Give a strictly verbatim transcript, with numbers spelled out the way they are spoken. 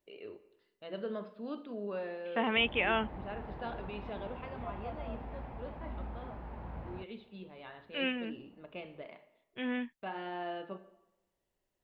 يعني تفضل مبسوط و... فهماكي اه. ومش عارف تشتغل، بيشغلوه حاجه معينه يفقد فلوسها يحطها ويعيش فيها، يعني عشان يعيش في امم. المكان ده يعني. امم. ف... ف...